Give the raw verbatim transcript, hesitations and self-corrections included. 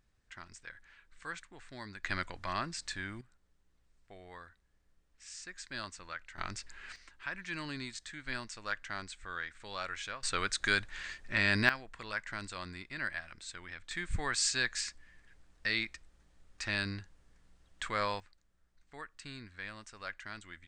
electrons there. First we'll form the chemical bonds, two, four, six valence electrons. Hydrogen only needs two valence electrons for a full outer shell, so it's good. And now we'll put electrons on the inner atoms. So we have two, four, six, eight, ten, twelve, fourteen valence electrons. We've